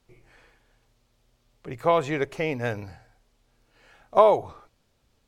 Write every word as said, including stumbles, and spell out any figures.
But he calls you to Canaan. Oh,